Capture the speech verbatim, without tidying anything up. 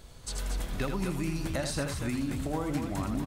W V S S V four eighty-one